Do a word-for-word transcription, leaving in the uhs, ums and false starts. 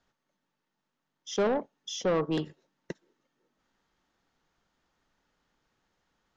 Yo, Yogi.